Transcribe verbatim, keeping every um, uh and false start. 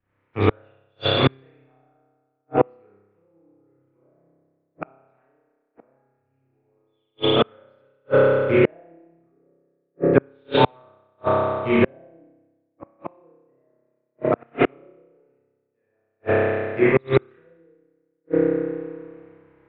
He was